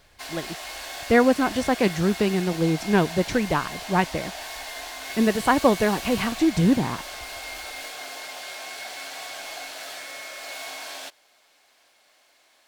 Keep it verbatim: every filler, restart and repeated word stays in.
leaf. There was not just like a drooping in the leaves. No, the tree died right there. And the disciples, they're like, hey, how'd you do that?